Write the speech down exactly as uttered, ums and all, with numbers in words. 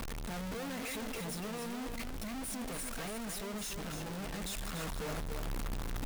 Ohne Krieg in Syrien dient sie der Freien Syrischen Armee als Sprachrohr.